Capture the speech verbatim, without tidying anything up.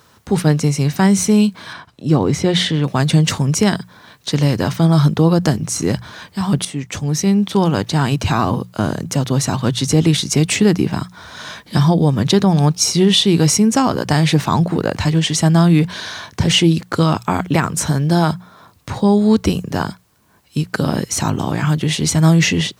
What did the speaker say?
部分进行翻新，有一些是完全重建之类的，分了很多个等级，然后去重新做了这样一条呃叫做小河直街历史街区的地方。然后我们这栋楼其实是一个新造的，但是仿古的，它就是相当于它是一个二两层的坡屋顶的一个小楼，然后就是相当于是